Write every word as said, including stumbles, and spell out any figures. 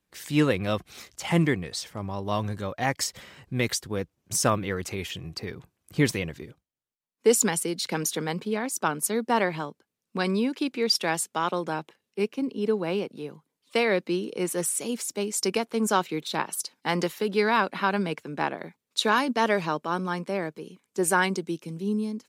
feeling of tenderness from a long-ago ex mixed with some irritation, too. Here's the interview. This message comes from N P R sponsor BetterHelp. When you keep your stress bottled up, it can eat away at you. Therapy is a safe space to get things off your chest and to figure out how to make them better. Try BetterHelp Online Therapy, designed to be convenient,